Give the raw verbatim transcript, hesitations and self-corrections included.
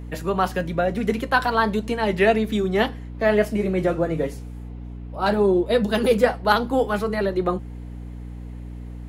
Guys, gue mas ganti baju. Jadi kita akan lanjutin aja reviewnya. Kalian lihat sendiri meja gue nih guys. Waduh, eh bukan meja, bangku maksudnya, lihat di bangku.